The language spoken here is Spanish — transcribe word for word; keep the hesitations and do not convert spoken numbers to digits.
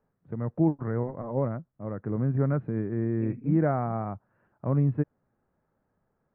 se me ocurre ahora, ahora que lo mencionas, eh, eh, ir a, a un incendio